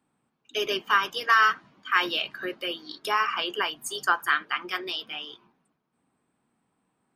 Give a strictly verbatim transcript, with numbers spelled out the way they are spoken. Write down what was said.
你哋快啲啦!太爺佢哋而家喺荔枝角站等緊你哋